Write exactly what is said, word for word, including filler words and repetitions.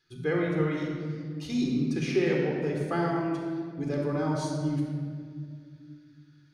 very, very keen to share what they found with everyone else. And you